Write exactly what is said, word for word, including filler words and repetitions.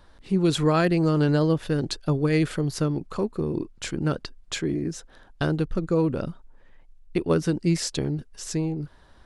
He was riding on an elephant away from some cocoa nut trees and a pagoda. It was an Eastern scene.